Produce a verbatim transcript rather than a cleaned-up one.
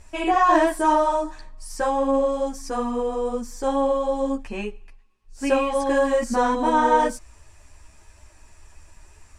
made us all. Soul, soul, soul cake. Please, good mamas.